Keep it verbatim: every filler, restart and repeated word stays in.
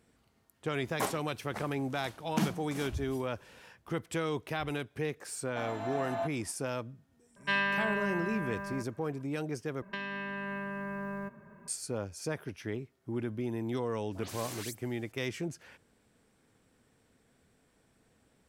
Tony, thanks so much for coming back on. Before we go to uh, crypto, cabinet picks, uh, war and peace, uh, Caroline Leavitt, he's appointed the youngest ever uh, secretary, who would have been in your old Department of Communications.